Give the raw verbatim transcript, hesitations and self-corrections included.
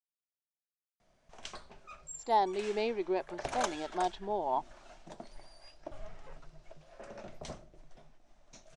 Stanley, you may regret postponing it much more.